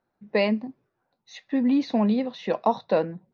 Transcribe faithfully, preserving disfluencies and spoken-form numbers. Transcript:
Le Pen publie son livre sur Horton.